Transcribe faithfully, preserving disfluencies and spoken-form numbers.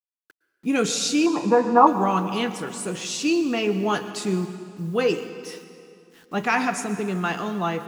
You know, she, there's no wrong answer. So she may want to wait. Like I have something in my own life